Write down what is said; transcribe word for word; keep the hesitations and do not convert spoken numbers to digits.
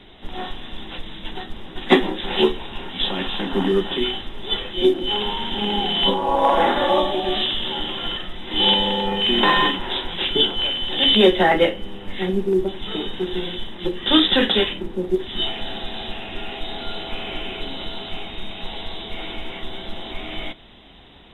Besides Central Europe tea. Yeterli. Tuz Türkiye.